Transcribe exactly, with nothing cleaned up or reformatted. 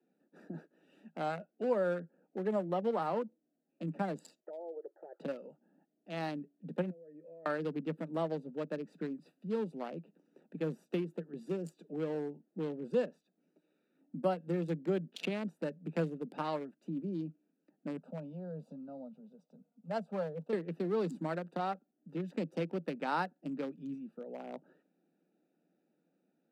uh, or we're going to level out and kind of stall with a plateau. And depending on where you are, there'll be different levels of what that experience feels like, because states that resist will will resist. But there's a good chance that because of the power of T V, another twenty years and no one's resistant. That's where, if they're if they're really smart up top, they're just going to take what they got and go easy for a while.